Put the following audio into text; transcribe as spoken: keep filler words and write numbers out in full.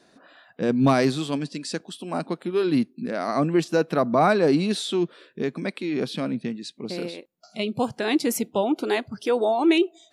É, mas os homens têm que se acostumar com aquilo ali. A universidade trabalha isso? É, como é que a senhora entende esse processo? É, é importante esse ponto, né? Porque o homem